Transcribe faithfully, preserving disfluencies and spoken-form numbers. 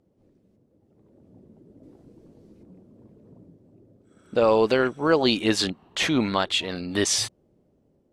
Though there really isn't too much in this